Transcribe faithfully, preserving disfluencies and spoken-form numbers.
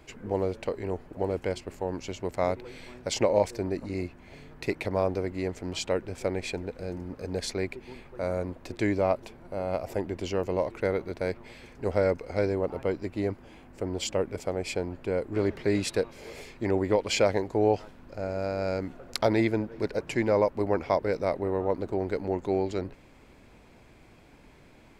One of the you know one of the best performances we've had. It's not often that you take command of a game from the start to finish in, in, in this league, and to do that, uh, I think they deserve a lot of credit today. You know how how they went about the game from the start to finish, and uh, really pleased that you know we got the second goal. Um, and even with, at two nil up, we weren't happy at that. We were wanting to go and get more goals. And